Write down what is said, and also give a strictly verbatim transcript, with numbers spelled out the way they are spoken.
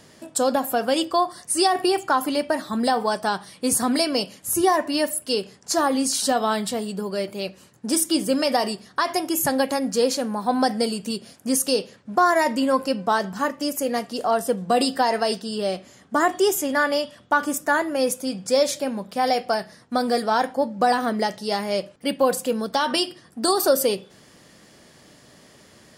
चौदह फरवरी को सीआरपीएफ काफिले पर हमला हुआ था। इस हमले में सीआरपीएफ के चालीस जवान शहीद हो गए थे, जिसकी जिम्मेदारी आतंकी संगठन जैश ए मोहम्मद ने ली थी, जिसके बारह दिनों के बाद भारतीय सेना की ओर से बड़ी कार्रवाई की है। भारतीय सेना ने पाकिस्तान में स्थित जैश के मुख्यालय पर मंगलवार को बड़ा हमला किया है। रिपोर्ट्स के मुताबिक दो सौ से